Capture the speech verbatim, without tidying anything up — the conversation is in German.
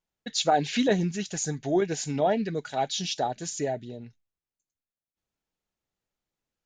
Vučić war in vieler Hinsicht das Symbol des neuen demokratischen Staates Serbien.